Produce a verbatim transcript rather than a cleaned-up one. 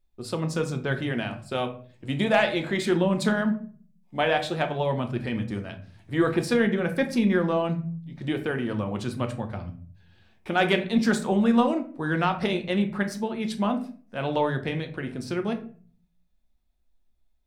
So someone says that they're here now. So if you do that, you increase your loan term, you might actually have a lower monthly payment doing that. If you were considering doing a fifteen-year loan, you could do a thirty-year loan, which is much more common. Can I get an interest-only loan where you're not paying any principal each month? That'll lower your payment pretty considerably.